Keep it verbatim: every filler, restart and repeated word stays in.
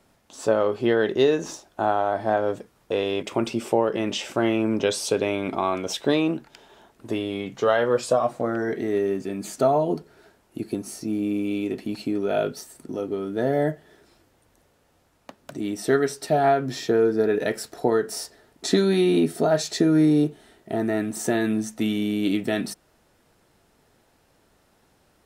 So here it is. Uh, I have a twenty-four inch frame just sitting on the screen. The driver software is installed. You can see the P Q Labs logo there. The service tab shows that it exports T U I, Flash T U I, and then sends the event